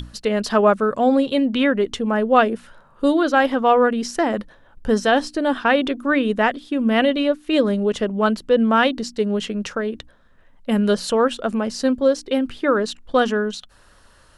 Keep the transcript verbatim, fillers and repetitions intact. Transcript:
Circumstance, however, only endeared it to my wife, who, as I have already said, possessed in a high degree that humanity of feeling which had once been my distinguishing trait, and the source of my simplest and purest pleasures.